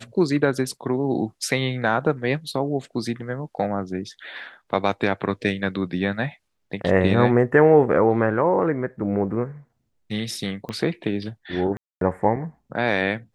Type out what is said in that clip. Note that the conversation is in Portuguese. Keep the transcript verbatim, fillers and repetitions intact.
cozido, às vezes cru, sem nada mesmo, só o ovo cozido mesmo eu como, às vezes, pra bater a proteína do dia, né? Tem que É, ter, né? realmente é, um, é o melhor alimento do mundo, né? Sim, sim, com certeza. O ovo, da forma. É.